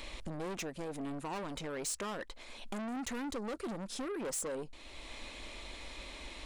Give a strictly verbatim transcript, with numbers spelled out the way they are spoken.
The Major gave an involuntary start, and then turned to look at him curiously.